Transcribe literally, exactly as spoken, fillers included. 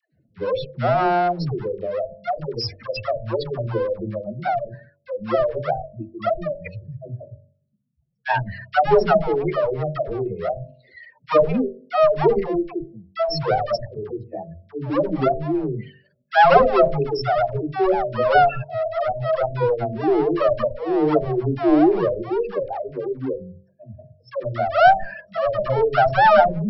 Terus kan sudah dalam kamu bersikap terus menjawab dengan benar dan dia tidak digunakan. Nah, tapi satu ini kalau yang tahu ya, jadi dia kritik siapa kritiknya. Kemudian dia ini kalau yang itu salah itu adalah orang-orang golongan dulu, kelompok dulu, yang begitu, ya itu terkait dengan dia. Sementara kalau pemerintah salah